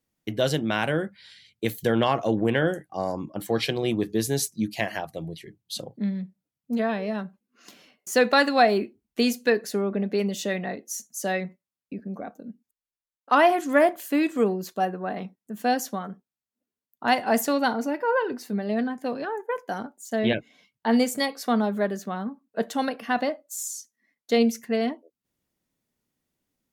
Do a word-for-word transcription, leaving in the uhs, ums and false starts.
It doesn't matter if they're not a winner. Um, unfortunately, with business, you can't have them with you. So mm. yeah, yeah. So by the way, these books are all going to be in the show notes, so you can grab them. I had read Food Rules, by the way, the first one. I, I saw that. I was like, oh, that looks familiar. And I thought, yeah, I've read that. So, yeah. And this next one I've read as well. Atomic Habits, James Clear.